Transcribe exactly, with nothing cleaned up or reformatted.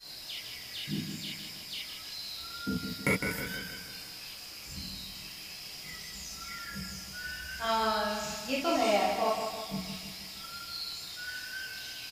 हाँ ये तो है यार।